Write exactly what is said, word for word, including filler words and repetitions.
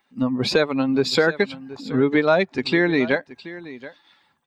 Number seven on this circuit, Ruby Light, the clear leader.